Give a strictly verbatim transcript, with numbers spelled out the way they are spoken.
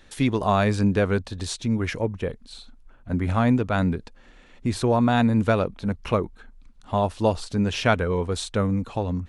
Feeble eyes endeavored to distinguish objects, and behind the bandit he saw a man enveloped in a cloak, half lost in the shadow of a stone column.